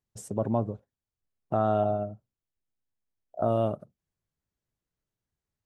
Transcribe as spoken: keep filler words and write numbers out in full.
بس برمجة. ف آه